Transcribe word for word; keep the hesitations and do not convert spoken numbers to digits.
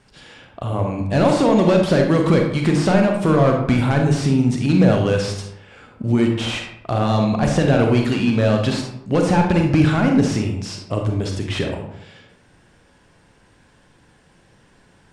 Um, and also on the website, real quick, you can sign up for our behind-the-scenes email list, which um, I send out a weekly email, just what's happening behind the scenes of the Mystic Show.